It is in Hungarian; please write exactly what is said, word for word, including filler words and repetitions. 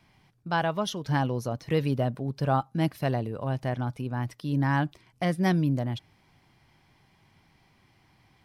Bár a vasúthálózat rövidebb útra megfelelő alternatívát kínál, ez nem minden esetben